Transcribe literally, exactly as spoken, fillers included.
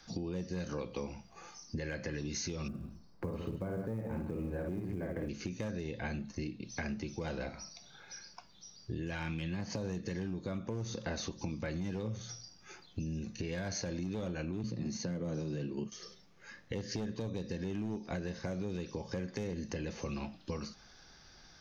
juguete roto de la televisión. Por su parte, Antonio David la califica de anti, anticuada. La amenaza de Terelu Campos a sus compañeros, que ha salido a la luz en Sábado de Luz. Es cierto que Terelu ha dejado de cogerte el teléfono. Por